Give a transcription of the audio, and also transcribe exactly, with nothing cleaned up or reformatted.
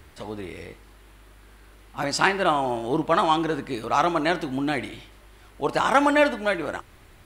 சகோதரி, அவன் சாயந்தரம் ஒரு பணம் வாங்குறதுக்கு ஒரு அரை மணி நேரத்துக்கு முன்னாடி ஒருத்தர் அரை மணி நேரத்துக்கு முன்னாடி வரான்.